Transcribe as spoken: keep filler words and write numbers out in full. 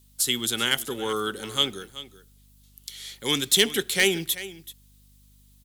he was an afterward and hungered. And when the tempter came